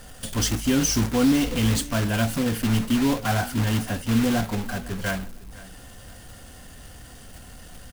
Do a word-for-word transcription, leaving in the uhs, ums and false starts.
La exposición supone el espaldarazo definitivo a la finalización de la concatedral.